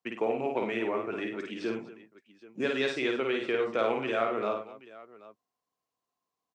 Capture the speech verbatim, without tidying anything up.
Picongo conmigo igual perdí, riquísimo. Y al día siguiente me dijeron, te vamos a mirar, ¿verdad?